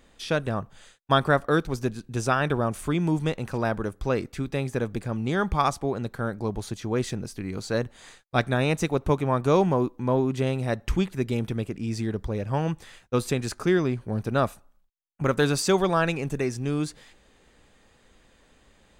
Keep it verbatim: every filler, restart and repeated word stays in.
shutdown. Minecraft Earth was de- designed around free movement and collaborative play, two things that have become near impossible in the current global situation, the studio said. Like Niantic with Pokemon Go, Mo- Mojang had tweaked the game to make it easier to play at home. Those changes clearly weren't enough. But if there's a silver lining in today's news,